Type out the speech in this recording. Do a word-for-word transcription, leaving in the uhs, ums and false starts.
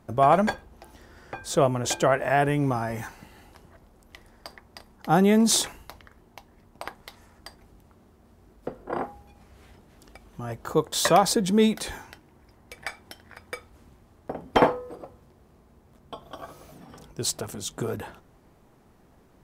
the bottom. So I'm going to start adding my onions, my cooked sausage meat, this stuff is good.